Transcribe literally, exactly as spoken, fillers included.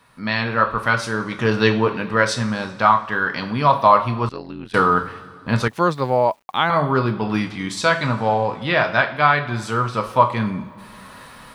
mad at our professor because they wouldn't address him as doctor, and we all thought he was a loser. And it's like, first of all, I don't really believe you. Second of all, yeah, that guy deserves a fucking